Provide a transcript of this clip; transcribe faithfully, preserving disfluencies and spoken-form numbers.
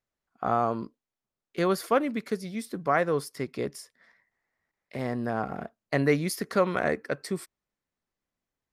Um, it was funny because you used to buy those tickets and, uh, and they used to come at a two